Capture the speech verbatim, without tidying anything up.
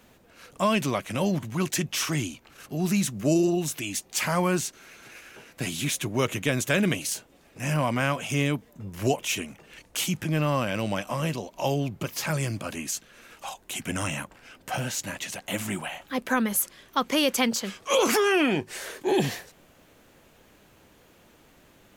I'd like an old wilted tree. All these walls, these towers, they used to work against enemies. Now I'm out here watching, keeping an eye on all my idle old battalion buddies. Oh, keep an eye out. Purse snatchers are everywhere. I promise. I'll pay attention.